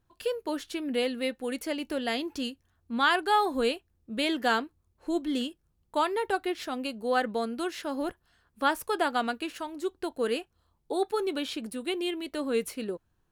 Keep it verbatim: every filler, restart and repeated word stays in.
দক্ষিণ পশ্চিম রেলওয়ে পরিচালিত লাইনটি মারগাও হয়ে বেলগাম, হুবলি, কর্ণাটকের সঙ্গে গোয়ার বন্দর শহর ভাস্কো দা গামাকে সংযুক্ত করে ঔপনিবেশিক যুগে নির্মিত হয়েছিল।